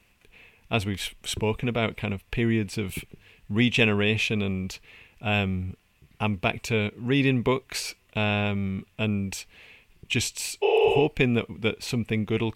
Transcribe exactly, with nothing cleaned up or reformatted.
as we've spoken about, kind of periods of regeneration, and um, I'm back to reading books um, and just hoping that, that something good will